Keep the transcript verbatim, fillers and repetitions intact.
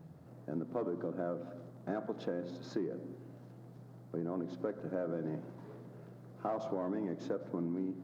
and the public will have ample chance to see it. We don't expect to have any housewarming except when we